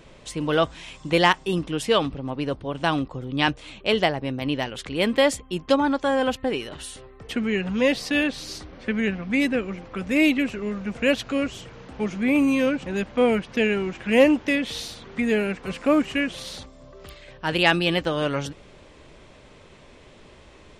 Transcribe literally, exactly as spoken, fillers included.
símbolo de la inclusión promovido por Down Coruña. Él da la bienvenida a los clientes y toma nota de los pedidos. Subir as mesas, servir a comida, os bocadillos, os refrescos, os viños e depois ter os clientes, pedir as cousas. Adrián viene todos los días